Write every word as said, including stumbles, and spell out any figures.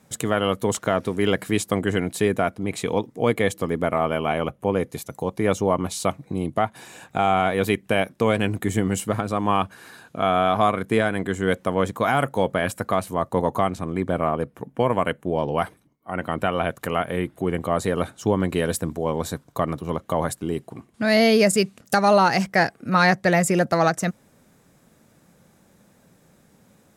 Myöskin välillä tuskautui. Ville Kvist on kysynyt siitä, että miksi oikeistoliberaaleilla ei ole poliittista kotia Suomessa. Niinpä. Ää, ja sitten toinen kysymys, vähän samaa. Ää, Harri Tiainen kysyy, että voisiko R K P:stä kasvaa koko kansan liberaali porvaripuolue. Ainakaan tällä hetkellä ei kuitenkaan siellä suomenkielisten puolella se kannatus ole kauheasti liikkunut. No ei, ja sitten tavallaan ehkä mä ajattelen sillä tavalla, että sen